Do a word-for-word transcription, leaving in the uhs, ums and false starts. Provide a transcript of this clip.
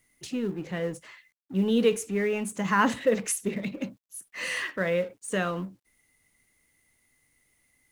too, because you need experience to have an experience, right? So